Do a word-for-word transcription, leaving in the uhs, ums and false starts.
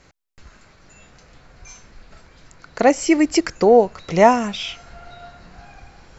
красивый тик ток пляж